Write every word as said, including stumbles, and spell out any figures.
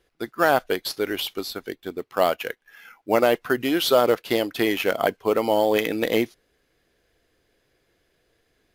the graphics that are specific to the project. When I produce out of Camtasia, I put them all in a